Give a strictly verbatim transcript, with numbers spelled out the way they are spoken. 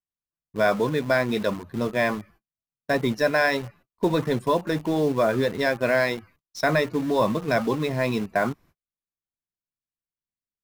và bốn mươi ba nghìn đồng một kg. Tại tỉnh Gia Lai, khu vực thành phố Pleiku và huyện Iagrai, sáng nay thu mua ở mức là bốn mươi hai nghìn tám trăm